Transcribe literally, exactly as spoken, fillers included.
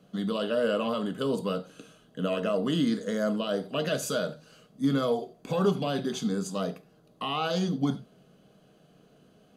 And he'd be like, hey, I don't have any pills, but you know, I got weed. And like, like I said, you know, part of my addiction is like, I would